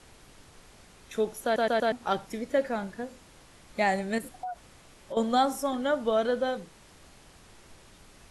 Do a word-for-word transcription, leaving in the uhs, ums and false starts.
Çok saçma aktivite kanka. Yani mesela ondan sonra bu arada